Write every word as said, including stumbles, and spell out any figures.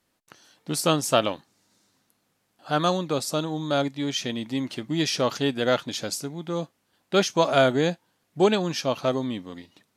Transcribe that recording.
دوستان سلام. همه اون داستان اون مردی رو شنیدیم که روی شاخه درخت نشسته بود و داشت با اره بن اون شاخه رو میبرید.